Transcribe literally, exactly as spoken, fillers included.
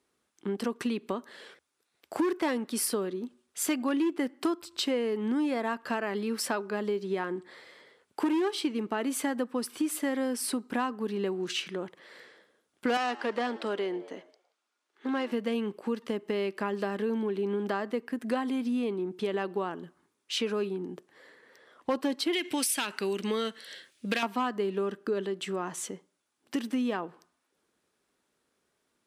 Într-o clipă, curtea închisorii se goli de tot ce nu era caraliu sau galerian. Curioșii din Paris se adăpostiseră sub pragurile ușilor. Ploaia cădea în torente. Nu mai vedeai în curte pe caldarâmul inundat decât galerieni în pielea goală și roind. O tăcere posacă urmă bravadeilor gălăgioase. Dârdâiau.